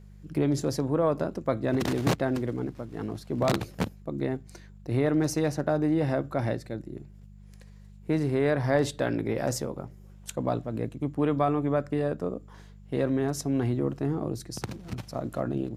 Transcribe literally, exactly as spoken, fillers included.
ग्रेमिश से भूरा होता है तो पक जाने के लिए भी टेन ग्रे माने पक जाना। उसके बाल पक गए तो हेयर में से यह हटा दीजिए, हैव का हैज कर दीजिए, his hair has turn grey, ऐसे होगा उसका बाल पक गया। क्योंकि पूरे बालों की बात की जाए तो हेयर में यह सम नहीं जोड़ते हैं और उसके अकॉर्डिंग